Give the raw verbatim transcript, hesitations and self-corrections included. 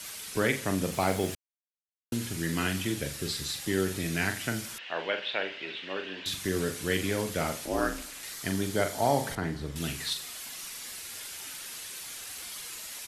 break from the Bible to remind you that this is Spirit in Action. Our website is northern spirit radio dot org, and we've got all kinds of links.